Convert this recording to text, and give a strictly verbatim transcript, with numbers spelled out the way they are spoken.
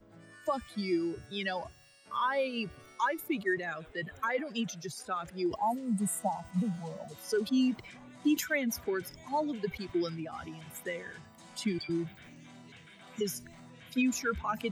fuck you, you know, I I figured out that I don't need to just stop you, I'll need to stop the world. So he he transports all of the people in the audience there to his future pocket